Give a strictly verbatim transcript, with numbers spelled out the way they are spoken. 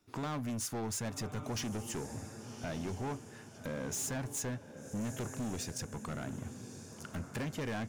Клав він свого серця також і до цього, а його е, серце не торкнулося це покарання. А третя реакція